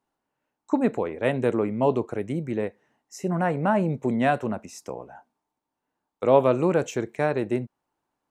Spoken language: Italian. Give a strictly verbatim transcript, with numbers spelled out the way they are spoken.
Come puoi renderlo in modo credibile se non hai mai impugnato una pistola? Prova allora a cercare dentro